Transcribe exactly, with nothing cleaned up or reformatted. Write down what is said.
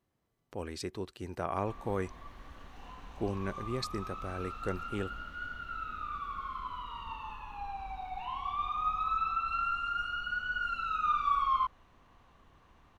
Poliisitutkinta alkoi, kun viestintäpäällikkö Il-